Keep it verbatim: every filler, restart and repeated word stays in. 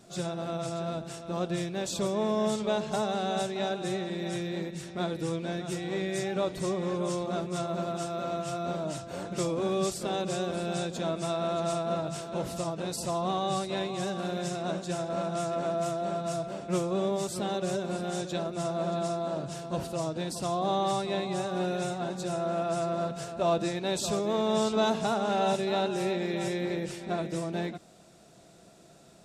داده نشون به هر یلی مردونگی را تو همه رو سر جمع افتاده سایه عجب رو سر جمع افتاده سایه عجب داده نشون به هر یلی مردونگی